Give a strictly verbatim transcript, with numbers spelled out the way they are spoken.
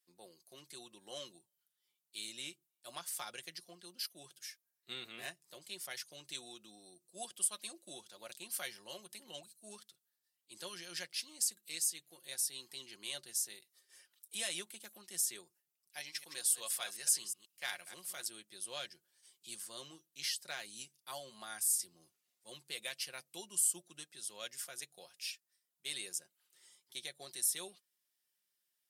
bom, conteúdo longo, ele é uma fábrica de conteúdos curtos. Uhum. Né? Então, quem faz conteúdo curto só tem o curto. Agora, quem faz longo tem longo e curto. Então, eu já tinha esse, esse, esse entendimento. Esse... E aí, o que, que aconteceu? A gente começou a fazer assim, cara, vamos fazer o episódio e vamos extrair ao máximo. Vamos pegar, tirar todo o suco do episódio e fazer corte. Beleza. O que, que aconteceu?